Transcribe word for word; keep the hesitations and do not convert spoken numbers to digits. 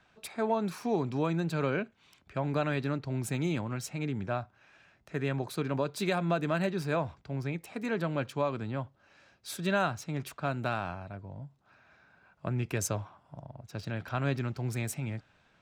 퇴원 후 누워있는 저를 병간호해주는 동생이 오늘 생일입니다. 테디의 목소리로 멋지게 한마디만 해주세요. 동생이 테디를 정말 좋아하거든요. 수진아 생일 축하한다 라고 언니께서 어, 자신을 간호해주는 동생의 생일